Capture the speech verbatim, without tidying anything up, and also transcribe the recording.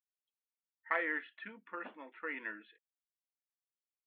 Hires two personal trainers